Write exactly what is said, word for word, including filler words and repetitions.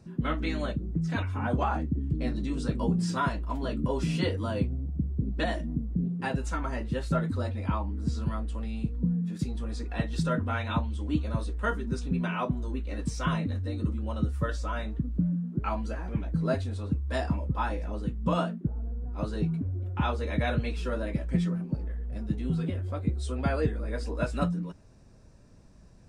I remember being like, it's kind of high, why? And the dude was like, oh, it's signed. I'm like, oh shit, like, bet. At the time, I had just started collecting albums. This is around twenty fifteen, twenty sixteen. I had just started buying albums a week, and I was like, perfect, this can be my album of the week, and it's signed. I think it'll be one of the first signed albums I have in my collection. So I was like, bet, I'm gonna buy it. I was like, but, I was like, I was like, I gotta make sure that I got a picture of him later. And the dude was like, yeah, fuck it, swing by later. Like, that's, that's nothing. Like,